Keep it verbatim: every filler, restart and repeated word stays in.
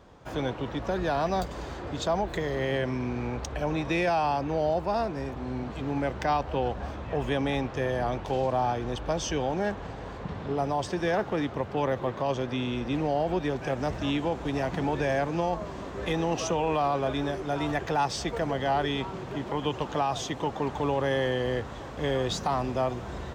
È tutta italiana, diciamo che mh, è un'idea nuova in un mercato ovviamente ancora in espansione. La nostra idea era quella di proporre qualcosa di, di nuovo, di alternativo, quindi anche moderno e non solo la, la, linea, la linea classica, magari il prodotto classico col colore eh, standard.